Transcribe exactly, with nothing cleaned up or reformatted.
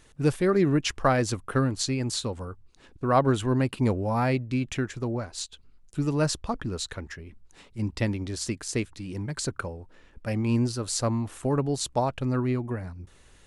With a fairly rich prize of currency and silver, the robbers were making a wide detour to the west, through the less populous country, intending to seek safety in Mexico by means of some fordable spot on the Rio Grande.